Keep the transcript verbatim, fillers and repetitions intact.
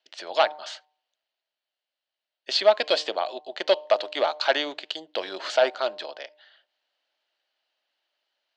必要があります。仕分けとしては、受け取ったときは借受金という負債勘定で、